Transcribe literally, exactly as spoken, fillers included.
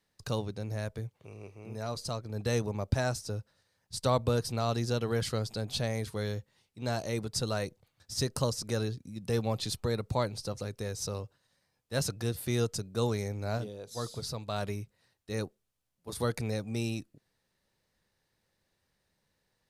COVID done happened. Mm-hmm. And I was talking today with my pastor. Starbucks and all these other restaurants done changed where you're not able to like sit close together. They want you spread apart and stuff like that. So that's a good field to go in. I yes. work with somebody that was working at me